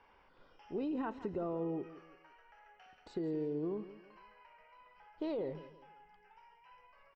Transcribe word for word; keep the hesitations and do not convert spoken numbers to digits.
We have to go to here.